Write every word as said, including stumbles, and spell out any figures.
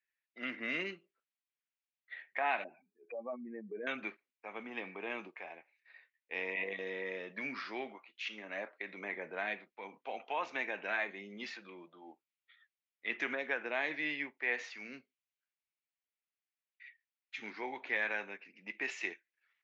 Uhum. Cara, eu estava me lembrando estava me lembrando, cara, eh, de um jogo que tinha na época do Mega Drive, pó pó pós Mega Drive, início do do entre o Mega Drive e o P S um tinha um jogo que era da de P C.